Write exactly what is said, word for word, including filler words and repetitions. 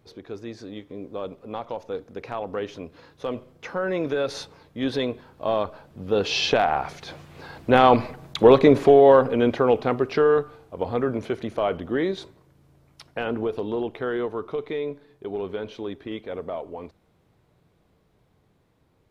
because these you can uh, knock off the, the calibration. So I'm turning this using uh, the shaft. Now we're looking for an internal temperature of one hundred fifty-five degrees, and with a little carryover cooking, it will eventually peak at about one.